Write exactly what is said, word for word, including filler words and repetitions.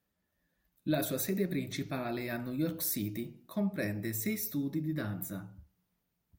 La sua sede principale a New York City comprende sei studi di danza.